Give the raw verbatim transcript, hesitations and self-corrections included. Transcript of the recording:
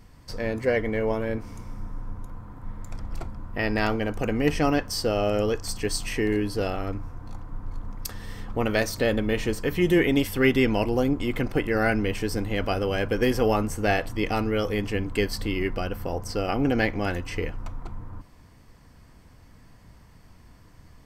and drag a new one in. And now I'm going to put a mesh on it, so let's just choose um, one of our standard meshes. If you do any three D modeling, you can put your own meshes in here, by the way, but these are ones that the Unreal Engine gives to you by default, so I'm going to make mine a chair.